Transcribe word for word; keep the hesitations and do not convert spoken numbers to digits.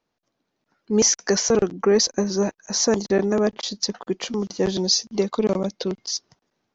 Miss Gasaro Grace aza asangira n'abacitse ku icumu rya Jenoside yakorewe Abatutsi.